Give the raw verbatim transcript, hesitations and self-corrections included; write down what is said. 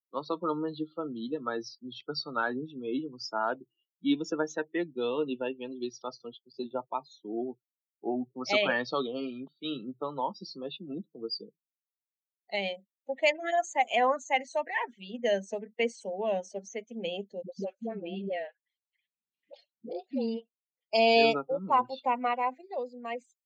não só problemas de família, mas nos personagens mesmo, sabe? E aí você vai se apegando e vai vendo, às vezes, situações que você já passou, ou que você É, conhece alguém, enfim. Então, nossa, isso mexe muito com você. é. Porque não é uma série, é uma série sobre a vida, sobre pessoa, sobre sentimento, sobre família. Enfim, é, o papo Exatamente. tá maravilhoso, mas